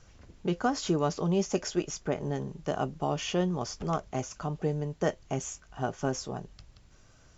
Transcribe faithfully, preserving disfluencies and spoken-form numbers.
because she was only six weeks pregnant the abortion was not as complimented as her first one